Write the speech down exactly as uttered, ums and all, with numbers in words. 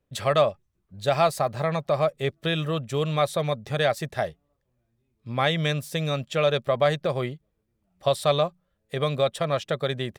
ଝଡ଼, ଯାହା ସାଧାରଣତଃ ଏପ୍ରିଲରୁ ଜୁନ୍ ମାସ ମଧ୍ୟରେ ଆସିଥାଏ, ମାଇମେନ୍‌ସିଂ ଅଞ୍ଚଳରେ ପ୍ରବାହିତ ହୋଇ ଫସଲ ଏବଂ ଗଛ ନଷ୍ଟ କରିଦେଇଥିଲା ।